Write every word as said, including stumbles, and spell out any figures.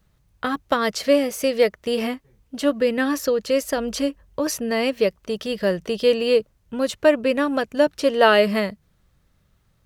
आप पाँचवें ऐसे व्यक्ति हैं जो बिना सोचे समझे उस नए व्यक्ति की गलती के लिए मुझ पर बिना मतलब चिल्लाए हैं।